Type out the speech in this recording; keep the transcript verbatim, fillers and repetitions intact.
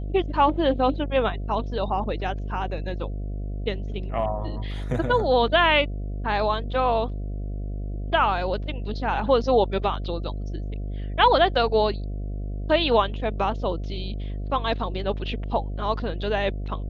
去超市的时候顺便买超市的花回家擦的那种先行纸。哦、可是我在台湾就不知道哎、欸，我静不下来，或者是我没有办法做这种事情。然后我在德国可以完全把手机放在旁边都不去碰，然后可能就在旁